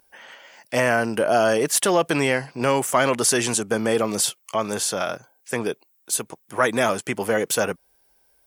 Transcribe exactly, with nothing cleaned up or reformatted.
And uh, it's still up in the air. No final decisions have been made on this on this uh, thing that right now is people very upset about.